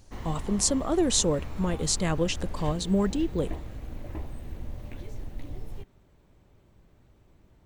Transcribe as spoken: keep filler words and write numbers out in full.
Often some other sort might establish the cause more deeply.